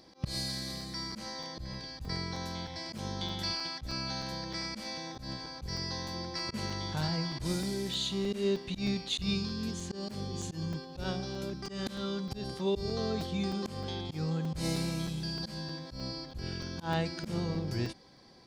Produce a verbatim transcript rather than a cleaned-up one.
Worship you, Jesus, and bow down before you, your name I glorify.